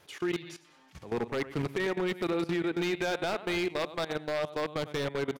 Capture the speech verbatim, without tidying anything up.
treat, a little break from the family for those of you that need that. Not me. Love my in-laws, love my family, but